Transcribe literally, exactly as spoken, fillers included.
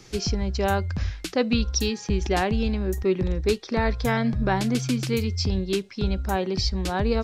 yaşanacak. Tabii ki sizler yeni bir bölümü beklerken ben de sizler için yepyeni paylaşımlar yapacağım.